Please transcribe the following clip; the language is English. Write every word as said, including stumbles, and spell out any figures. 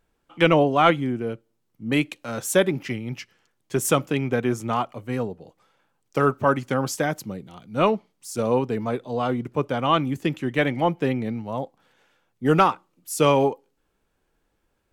going to allow you to make a setting change to something that is not available. Third-party thermostats might not know, so they might allow you to put that on. You think you're getting one thing, and, well, you're not. So